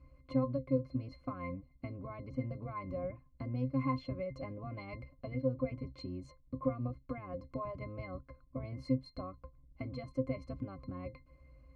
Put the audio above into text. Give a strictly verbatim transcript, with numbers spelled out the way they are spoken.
Chop the cooked meat fine and grind it in the grinder, and make a hash of it and one egg, a little grated cheese, a crumb of bread boiled in milk or in soup stock, and just a taste of nutmeg.